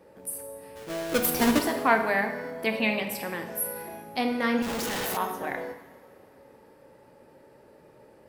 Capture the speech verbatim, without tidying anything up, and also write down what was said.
It's ten percent hardware, their hearing instruments, and ninety percent software.